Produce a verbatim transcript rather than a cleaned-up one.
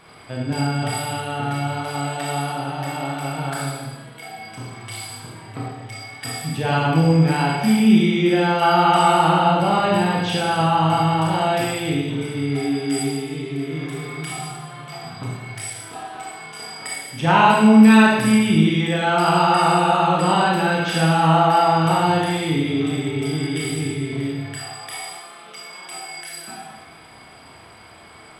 Jamuna tira vanachari Jamuna tira vanachari